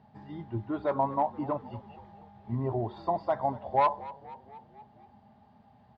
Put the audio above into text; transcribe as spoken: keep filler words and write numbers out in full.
Saisie de deux amendements identiques, numéros cent cinquante-trois